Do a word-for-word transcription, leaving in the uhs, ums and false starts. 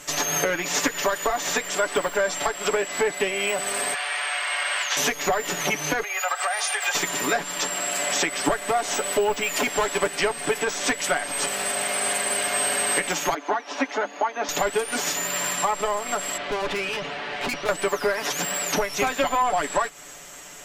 Early six right fast, six left over crest, tightens about fifty. Six right, keep burying over crest into six left. Six right fast, forty, keep right of a jump into six left. Into slight right, six left minus, tightens. Hard long, forty, keep left over crest, twenty, five right.